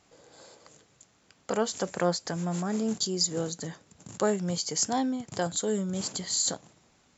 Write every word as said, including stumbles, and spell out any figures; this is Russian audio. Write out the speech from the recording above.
просто просто мы маленькие звезды пой вместе с нами танцуй вместе с